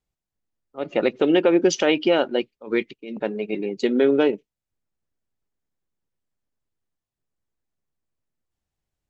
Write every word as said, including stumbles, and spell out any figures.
और क्या, लाइक तुमने कभी कुछ ट्राई किया लाइक वेट गेन करने के लिए, जिम में गए?